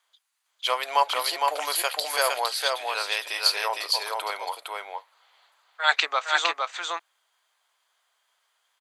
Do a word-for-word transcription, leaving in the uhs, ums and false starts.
J'ai envie de m'impliquer pour, pour me faire kiffer à moi, c'est à moi la vérité, c'est entre toi et moi. Ok, bah faisons, bah faisons.